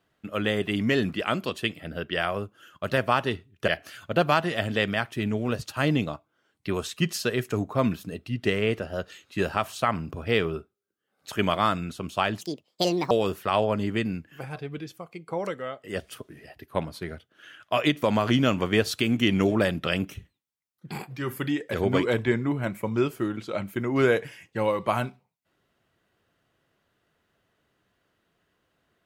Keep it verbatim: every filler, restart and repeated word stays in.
og lagde det imellem de andre ting, han havde bjerget. Og der var det, der, og der var det, at han lagde mærke til Enolas tegninger. Det var skitser efter hukommelsen af de dage, der havde, de havde haft sammen på havet. Trimaranen som sejlskib, håret flagrende i vinden. Hvad har det med det fucking kort at gøre? Jeg tror, ja, det kommer sikkert. Og et, hvor marineren var ved at skænke Enola en drink. Det er jo fordi, at, nu, at det er nu, han får medfølelse, og han finder ud af, jeg var jo bare en